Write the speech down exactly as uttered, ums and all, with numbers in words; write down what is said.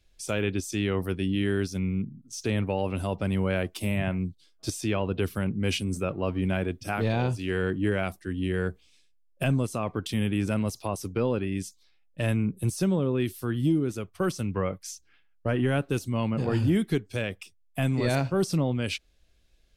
excited to see over the years and stay involved and help any way I can to see all the different missions that Love United tackles yeah. year, year after year. Endless opportunities, endless possibilities. And, and similarly for you as a person, Brooks, right? You're at this moment yeah. where you could pick endless yeah. personal mission.